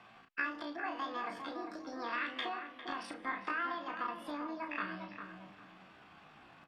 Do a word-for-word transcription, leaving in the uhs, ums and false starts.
Altri due vennero spediti in Iraq per supportare le operazioni locali.